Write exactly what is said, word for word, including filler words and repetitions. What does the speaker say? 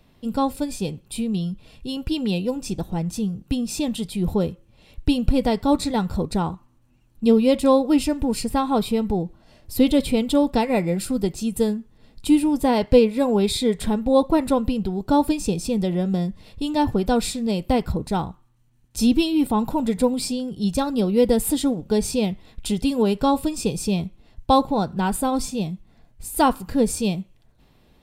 因高风险居民应避免拥挤的环境并限制聚会，并佩戴高质量口罩。纽约州卫生部十三号宣布，随着全州感染人数的激增，居住在被认为是传播冠状病毒高风险线的人们应该回到室内戴口罩。疾病预防控制中心已将纽约的四十五个县指定为高风险县，包括拿骚县、萨福克县、